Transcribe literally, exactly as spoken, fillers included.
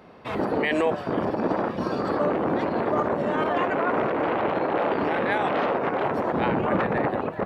เมนกแล้วผ่านไปได้